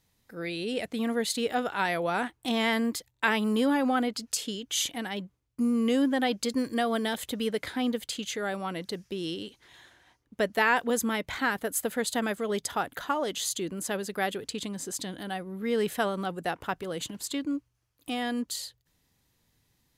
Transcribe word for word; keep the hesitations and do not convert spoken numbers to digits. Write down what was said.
degree at the University of Iowa, and I knew I wanted to teach, and I knew that I didn't know enough to be the kind of teacher I wanted to be. But that was my path. That's the first time I've really taught college students. I was a graduate teaching assistant, and I really fell in love with that population of students. And